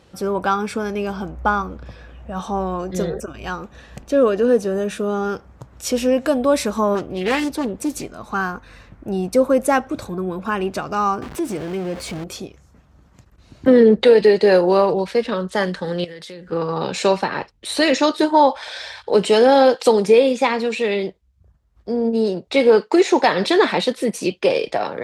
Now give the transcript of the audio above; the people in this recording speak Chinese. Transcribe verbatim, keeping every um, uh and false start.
觉得我刚刚说的那个很棒，然后怎么怎么样、嗯、就是我就会觉得说其实更多时候你愿意做你自己的话，你就会在不同的文化里找到自己的那个群体。嗯，对对对，我我非常赞同你的这个说法。所以说最后我觉得总结一下，就是你这个归属感真的还是自己给的。